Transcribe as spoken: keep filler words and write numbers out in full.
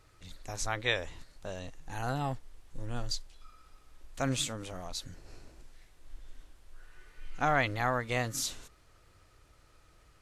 That's not good. But, I don't know. Who knows? Thunderstorms are awesome. Alright, now we're against